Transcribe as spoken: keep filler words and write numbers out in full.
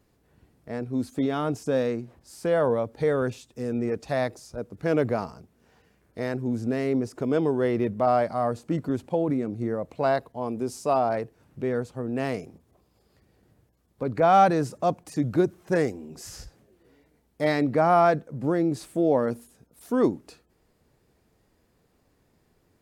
and whose fiancee, Sarah, perished in the attacks at the Pentagon, and whose name is commemorated by our speaker's podium here. A plaque on this side bears her name. But God is up to good things, and God brings forth fruit.